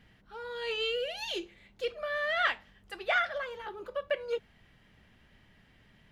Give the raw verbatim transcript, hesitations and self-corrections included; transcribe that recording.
เฮ้ยคิดมากจะไปยากอะไรล่ะมันก็เป็น